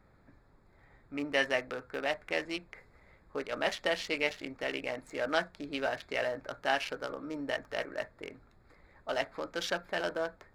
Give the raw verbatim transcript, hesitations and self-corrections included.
Mindezekből következik, hogy a mesterséges intelligencia nagy kihívást jelent a társadalom minden területén. A legfontosabb feladat,